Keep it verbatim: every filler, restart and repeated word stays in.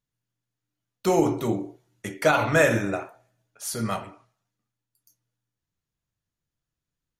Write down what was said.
Toto et Carmela se marient.